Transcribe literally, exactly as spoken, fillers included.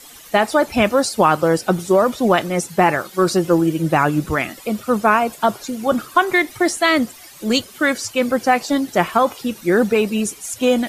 That's why Pampers Swaddlers absorbs wetness better versus the leading value brand and provides up to one hundred percent leak-proof skin protection to help keep your baby's skin